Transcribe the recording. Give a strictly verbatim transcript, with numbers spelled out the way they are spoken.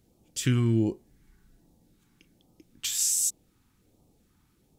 to just